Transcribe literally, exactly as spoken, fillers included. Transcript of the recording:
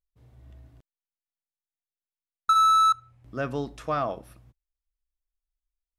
Level twelve.